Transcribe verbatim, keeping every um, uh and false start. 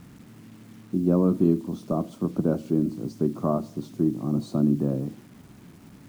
The yellow vehicle stops for pedestrians as they cross the street on a sunny day.